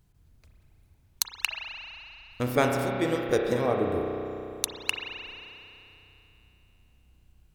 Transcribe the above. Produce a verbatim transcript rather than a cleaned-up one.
Mfrantefo binom pɛpɛn wa dodo.